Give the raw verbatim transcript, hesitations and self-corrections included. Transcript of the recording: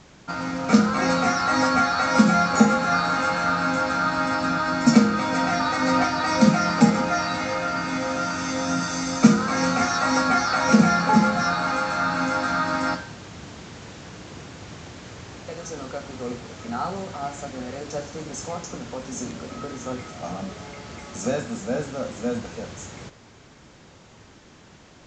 Predviđeno kako goli u finalu, a sada je reč četvrti skočko na potezu Igor. Igor, izvolite. Hvala. Zvezda, Zvezda, Zvezda, Herc.